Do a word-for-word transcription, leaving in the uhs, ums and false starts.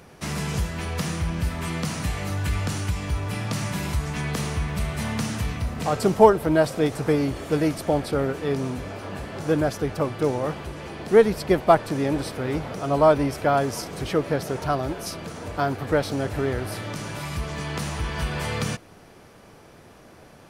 It's important for Nestlé to be the lead sponsor in the Nestlé Tote D'Or, really to give back to the industry and allow these guys to showcase their talents and progress in their careers.